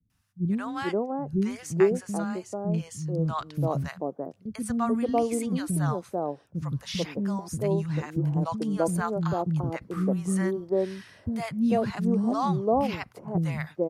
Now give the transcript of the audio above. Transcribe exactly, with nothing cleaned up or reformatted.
You know what? You know what? This, this exercise, exercise is, is not, not for, them. for them. It's about it's releasing about yourself from the shackles that you have been locking yourself up in that prison that you have long kept there.